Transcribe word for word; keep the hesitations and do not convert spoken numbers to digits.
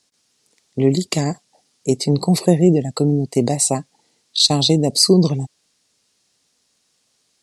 Le Lika est une confrérie de la communauté bassa chargée d'absoudre l'impie.